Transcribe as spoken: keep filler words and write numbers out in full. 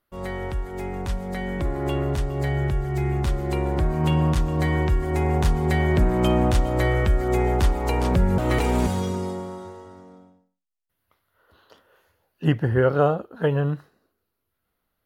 Liebe Hörerinnen,